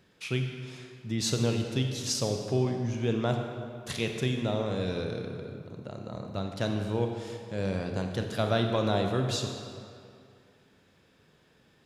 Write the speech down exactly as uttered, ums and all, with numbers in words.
Des sonorités qui ne sont pas usuellement traitées dans, euh, dans, dans, dans le canevas euh, dans lequel travaille Bon Iver. Puis